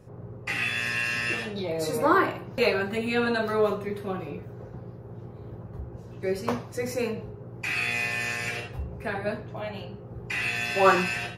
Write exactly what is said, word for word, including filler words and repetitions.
Yeah. She's lying. Okay, I'm thinking of a number one through twenty. Gracie? sixteen. Kyra? twenty. one.